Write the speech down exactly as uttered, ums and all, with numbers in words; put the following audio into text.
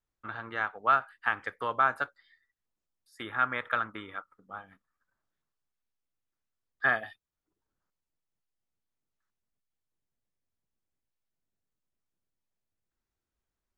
ค่อนข้างยากผมว่าห่างจากตัวบ้านสักสี่ห้าเมตรกำลังดีครับผมว่างั้นใช่